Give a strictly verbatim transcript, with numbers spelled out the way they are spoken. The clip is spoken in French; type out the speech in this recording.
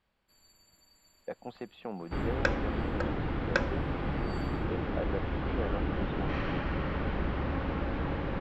La conception modulaire permet aux utilisateurs d'adapter à leurs besoins.